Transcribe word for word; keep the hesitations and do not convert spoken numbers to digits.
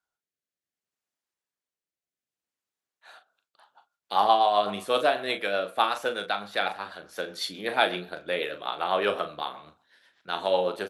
哦，你说在那个发生的当下，他很生气，因为他已经很累了嘛，然后又很忙，然后就